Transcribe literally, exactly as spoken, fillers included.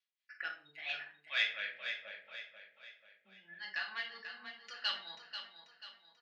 区画みたいな。はいはいはいはいはいはいはいはいはい。うん、なんかあんまり動画とかも